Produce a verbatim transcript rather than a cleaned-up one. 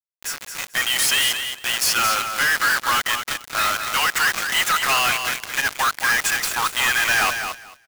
And you see these uh, very, very rugged uh, Neutrik Ethercon network connections for in and out.